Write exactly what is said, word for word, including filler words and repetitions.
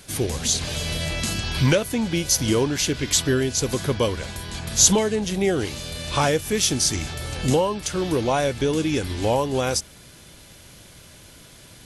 Force. Nothing beats the ownership experience of a Kubota. Smart engineering, high efficiency, long-term reliability, and long-lasting